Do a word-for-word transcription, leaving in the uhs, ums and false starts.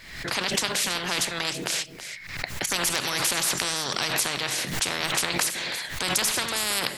Can I touch on how to make things a bit more accessible outside of geriatrics? But just from a